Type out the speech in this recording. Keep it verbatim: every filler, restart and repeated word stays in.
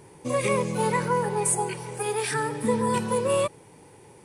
तेरे हाथ में अपने